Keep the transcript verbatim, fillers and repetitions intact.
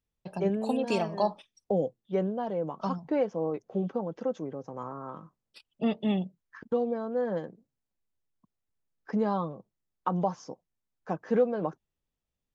약간 코미디 이런 옛날, 거? 어, 옛날에 막 어, 학교에서 공포 영화 틀어주고 이러잖아. 응, 응. 그러면은 그냥 안 봤어. 그러니까 그러면 막